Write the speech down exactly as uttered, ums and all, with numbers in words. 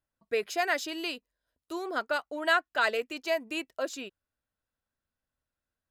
अपेक्षा नाशिल्ली, तूं म्हाका उणाक कालेतीचें दित अशी.